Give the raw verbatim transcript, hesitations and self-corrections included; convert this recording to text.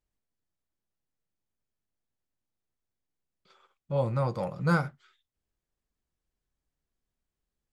哦，那我懂了。那